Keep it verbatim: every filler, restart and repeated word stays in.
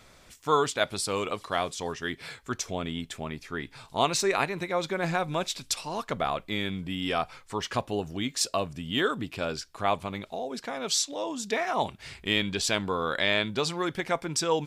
first episode of Crowd Sorcery for twenty twenty-three. Honestly, I didn't think I was going to have much to talk about in the uh, first couple of weeks of the year because crowdfunding always kind of slows down in December and doesn't really pick up until